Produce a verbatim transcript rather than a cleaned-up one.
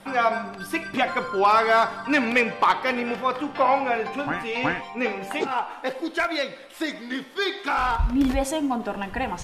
啊，唔識劈嘅話噶，你唔明白嘅，你冇法子講嘅，春子，你唔識啊，escucha bien, significa mil veces con torna en crema.